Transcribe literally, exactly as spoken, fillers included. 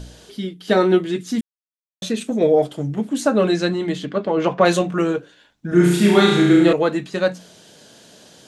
qui, qui a un objectif. Je trouve on retrouve beaucoup ça dans les animés. Je sais pas, genre par exemple, le, Luffy, ouais, je vais devenir le roi des pirates.